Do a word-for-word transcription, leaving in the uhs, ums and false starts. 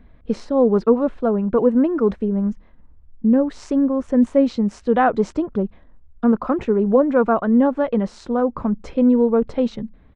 His soul was overflowing, but with mingled feelings. No single sensation stood out distinctly. On the contrary, one drove out another in a slow, continual rotation.